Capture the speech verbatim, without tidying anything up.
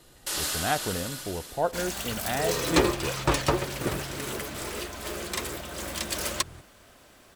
It's an acronym for Partners in Ag Leadership.